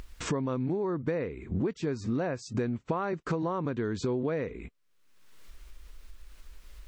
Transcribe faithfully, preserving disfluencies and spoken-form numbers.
from Amur Bay, which is less than five kilometers away.